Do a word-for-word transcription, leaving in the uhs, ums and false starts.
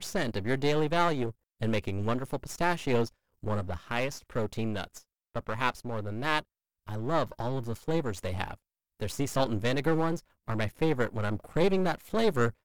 percent of your daily value and making wonderful pistachios one of the highest protein nuts. But perhaps more than that, I love all of the flavors they have. Their sea salt and vinegar ones are my favorite when I'm craving that flavor